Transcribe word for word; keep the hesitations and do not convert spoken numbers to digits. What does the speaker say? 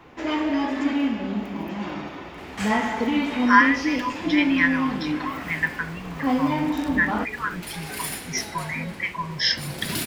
Albero genealogico nella famiglia Homo, dal più antico esponente conosciuto.